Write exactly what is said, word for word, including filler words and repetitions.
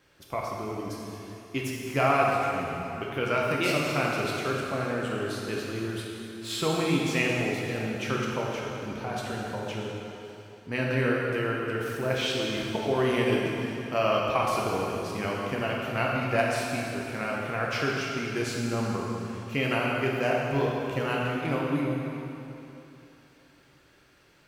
possibilities. It's God's dream, because I think yes. sometimes as church planners or as, as leaders, so many examples in church culture, in pastoring culture, man, they're they're they're fleshly oriented uh, possibilities. You know, can I can I be that speaker? Can I can our church be this number? Can I get that book? Can I do, you know, we